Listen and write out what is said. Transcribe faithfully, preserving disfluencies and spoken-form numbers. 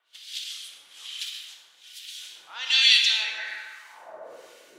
I know you're dying.